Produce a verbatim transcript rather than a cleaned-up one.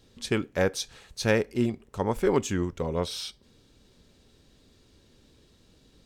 til at tage en komma femogtyve dollars.